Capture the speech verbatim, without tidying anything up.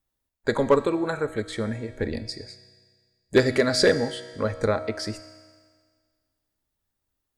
Te comparto algunas reflexiones y experiencias. Desde que nacemos, nuestra existencia